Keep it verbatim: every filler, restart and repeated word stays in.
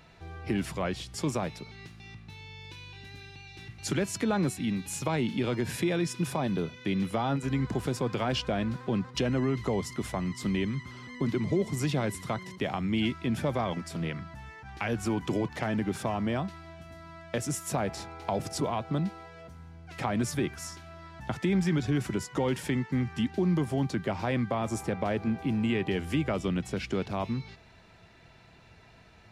hilfreich zur Seite. Zuletzt gelang es ihnen, zwei ihrer gefährlichsten Feinde, den wahnsinnigen Professor Dreistein und General Ghost, gefangen zu nehmen und im Hochsicherheitstrakt der Armee in Verwahrung zu nehmen. Also droht keine Gefahr mehr? Es ist Zeit, aufzuatmen? Keineswegs. Nachdem sie mit Hilfe des Goldfinken die unbewohnte Geheimbasis der beiden in Nähe der Vega-Sonne zerstört haben,